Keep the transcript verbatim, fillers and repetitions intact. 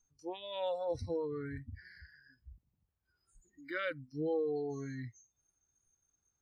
boy. Good boy.